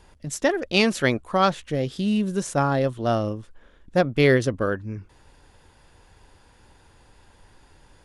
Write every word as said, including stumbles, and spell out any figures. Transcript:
Instead of answering, Crossjay heaves the sigh of love that bears a burden.